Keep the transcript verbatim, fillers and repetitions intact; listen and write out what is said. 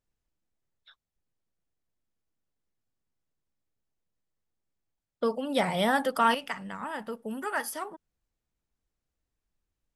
Tôi cũng vậy á, tôi coi cái cảnh đó là tôi cũng rất là sốc.